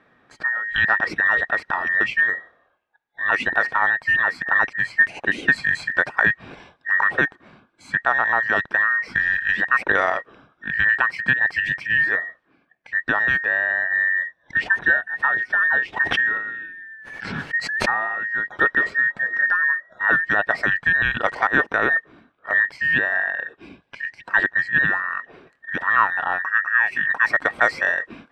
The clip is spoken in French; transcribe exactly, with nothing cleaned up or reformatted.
C'est pas un directeur, c'est parce que euh, l'université là, que j'utilise, qui me permet de... Je pense que, enfin, je pense que... Ah, je peux percer la personnalité, mais à travers quand même un petit... qui projette mes yeux, là, c'est une interface